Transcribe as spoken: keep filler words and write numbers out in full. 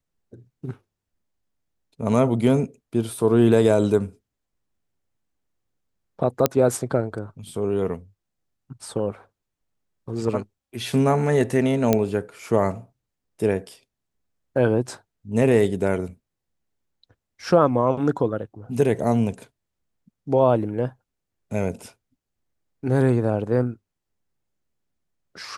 Sana bugün bir soruyla geldim. Patlat gelsin kanka. Soruyorum. Sor. Sana Hazırım. ışınlanma yeteneğin olacak şu an. Direkt. Evet. Nereye giderdin? Şu an mı anlık olarak mı? Direkt anlık. Bu halimle. Evet. Nereye giderdim?